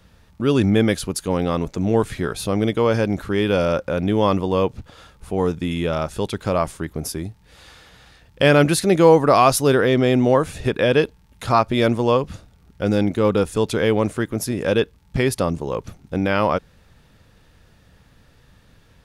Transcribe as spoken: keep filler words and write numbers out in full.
really mimics what's going on with the morph here. So I'm going to go ahead and create a, a new envelope for the uh, filter cutoff frequency. And I'm just going to go over to oscillator A main morph, hit edit, copy envelope, and then go to filter A one frequency, edit, paste envelope. And now I